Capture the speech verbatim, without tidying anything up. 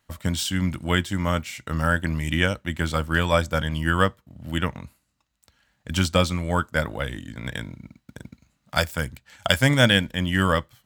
I've consumed way too much American media because I've realized that in Europe we don't. It just doesn't work that way. In, in, in I think I think that in in Europe